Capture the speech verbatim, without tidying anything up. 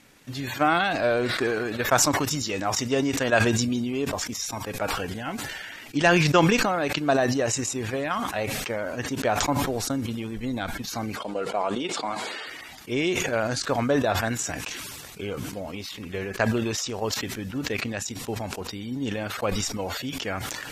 du vin euh, que, de façon quotidienne. Alors ces derniers temps, il avait diminué parce qu'il se sentait pas très bien. Il arrive d'emblée quand même avec une maladie assez sévère, avec euh, un T P à trente pour cent, de bilirubine à plus de cent micromoles par litre, hein, et euh, un score MELD à vingt-cinq. Et, euh, bon, il, le, le tableau de cirrhose fait peu de doute, avec une acide pauvre en protéines, il a un foie dysmorphique, hein,